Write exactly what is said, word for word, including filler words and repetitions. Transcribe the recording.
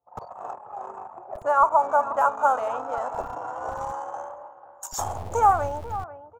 这样轰歌比较可怜一点。第二名，第二名。